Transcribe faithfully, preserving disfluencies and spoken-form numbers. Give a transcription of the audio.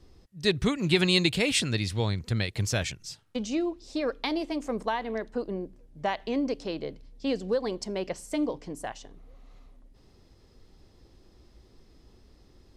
Did Putin give any indication that he's willing to make concessions? Did you hear anything from Vladimir Putin that indicated he is willing to make a single concession?